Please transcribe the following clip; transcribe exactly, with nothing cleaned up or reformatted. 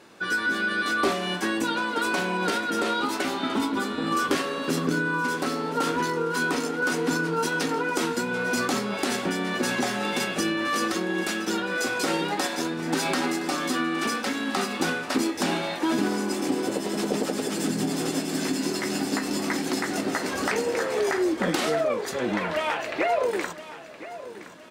Thank you very much. Thank you.